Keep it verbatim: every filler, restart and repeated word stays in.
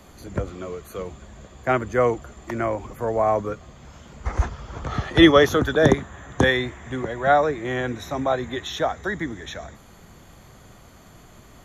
because it doesn't know it. So kind of a joke, you know, for a while. But anyway, so today they do a rally and somebody gets shot. Three people get shot.